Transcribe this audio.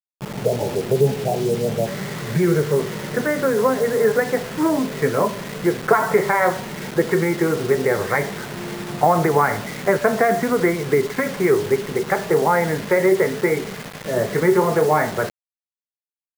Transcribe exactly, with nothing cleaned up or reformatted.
One of the middle Italian, beautiful. Tomato is, one, is, is like a fruit, you know. You've got to have the tomatoes when they're ripe on the vine. And sometimes, you know, they, they trick you. They, they cut the vine and set it and say, uh, tomato on the vine. But